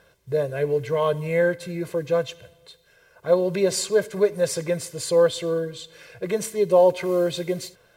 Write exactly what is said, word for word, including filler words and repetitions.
Then I will draw near to you for judgment. I will be a swift witness against the sorcerers, against the adulterers, against